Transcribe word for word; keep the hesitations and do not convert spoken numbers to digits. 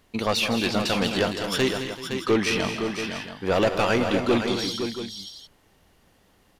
Migration des intermédiaires pré-golgiens vers l'appareil de Golgi.